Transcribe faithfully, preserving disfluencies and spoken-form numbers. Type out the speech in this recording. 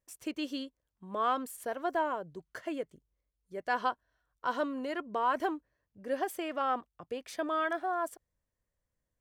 स्थितिः मां सर्वदा दुःखयति, यतः अहं निर्बाधं गृहसेवाम् अपेक्षमाणः आसम्।